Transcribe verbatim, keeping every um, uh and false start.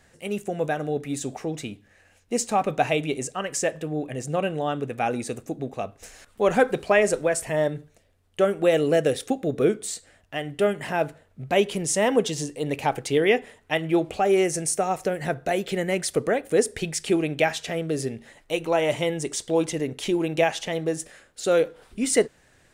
any form of animal abuse or cruelty. This type of behaviour is unacceptable and is not in line with the values of the football club. Well, I'd hope the players at West Ham don't wear leather football boots and don't have bacon sandwiches in the cafeteria, and your players and staff don't have bacon and eggs for breakfast, pigs killed in gas chambers and egg layer hens exploited and killed in gas chambers. So you said